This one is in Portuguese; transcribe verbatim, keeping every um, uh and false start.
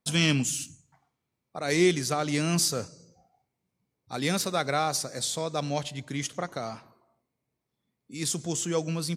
vemos. Para eles, a aliança, a aliança da graça é só da morte de Cristo para cá. Isso possui algumas